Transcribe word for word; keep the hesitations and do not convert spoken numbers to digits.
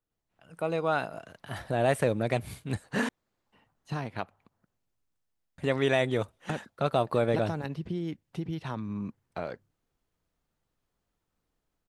ก็เรียกว่ารายได้เสริมแล้วกัน ใช่ครับ ยังมีแรงอยู่เออก็กอบโกยไปก่อนแล้วตอนนั้นที่พี่ที่พี่ทำเอ่อ